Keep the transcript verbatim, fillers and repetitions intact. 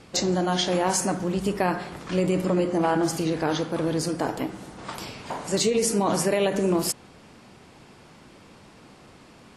Rečem, da naša jasna politika glede prometne varnosti že kaže prve rezultate. Začeli smo z relativno